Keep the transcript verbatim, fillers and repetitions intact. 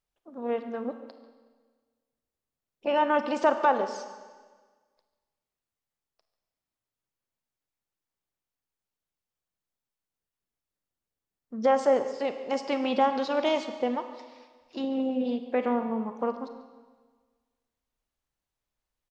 A ver, debut. ¿Qué ganó el Crystal Palace? Ya sé, estoy, estoy mirando sobre ese tema, y, pero no me acuerdo.